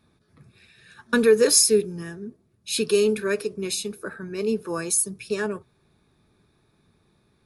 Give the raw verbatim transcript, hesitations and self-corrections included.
Under this pseudonym, she gained recognition for her many voice and piano.